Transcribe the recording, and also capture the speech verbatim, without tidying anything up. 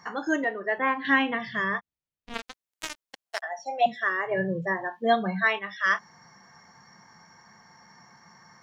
เมื่อคืนเดี๋ยวหนูจะแจ้งให้นะคะใช่ไหมคะเดี๋ยวหนูจะรับเรื่องไว้ให้นะคะ